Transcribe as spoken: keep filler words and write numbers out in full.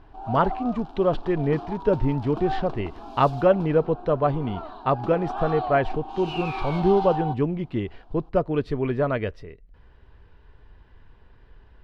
মার্কিন যুক্তরাষ্ট্রের নেতৃত্বাধীন জোটের সাথে আফগান নিরাপত্তা বাহিনী আফগানিস্তানে প্রায় সত্তর জন সন্দেহভাজন জঙ্গিকে হত্যা করেছে বলে জানা গেছে।